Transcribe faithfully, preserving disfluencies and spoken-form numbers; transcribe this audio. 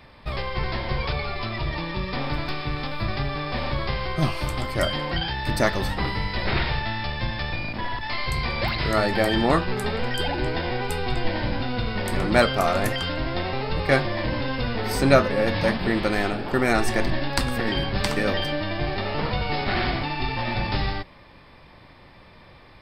Oh, okay. Get tackled. Alright, got any more? Got a Metapod, eh? Okay. Send out that, that green banana. Green banana's got to freaking killed.